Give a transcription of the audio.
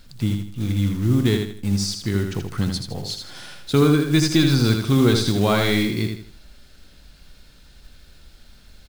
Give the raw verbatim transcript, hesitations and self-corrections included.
deeply rooted in spiritual principles. So th- this gives us a clue as to why it